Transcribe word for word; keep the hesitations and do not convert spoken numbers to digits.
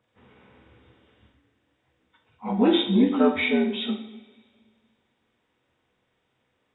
А мы с Никой общаемся.